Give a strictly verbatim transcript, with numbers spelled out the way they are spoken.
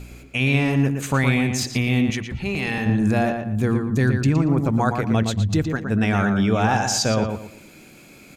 and France and Japan that they're they're dealing with the market much different than they are in the U S. So